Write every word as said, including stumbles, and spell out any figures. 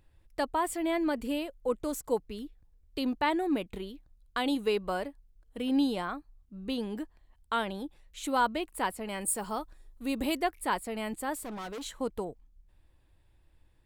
तपासण्यांमध्ये otoscopy, tympanometry आणि weber, रिनिया, Bing आणि Schwabach चाचण्यांसह विभेदक चाचण्यांचा समावेश होतो.